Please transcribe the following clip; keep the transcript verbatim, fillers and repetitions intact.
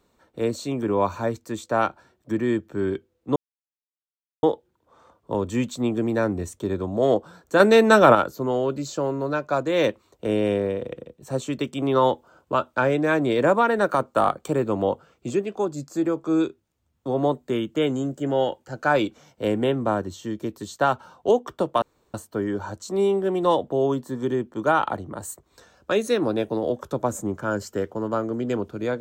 シングルを輩出したグループのじゅういちにん組なんですけれども、残念ながらそのオーディションの中で、えー、最終的にの アイエヌアイ に選ばれなかったけれども、非常にこう実力を持っていて人気も高い、えー、メンバーで集結したオクトパスというはちにん組のボーイズグループがあります。まあ、以前もね、このオクトパスに関してこの番組でも取り上げ